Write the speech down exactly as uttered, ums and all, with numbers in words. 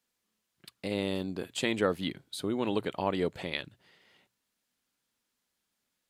and change our view. So we want to look at audio pan.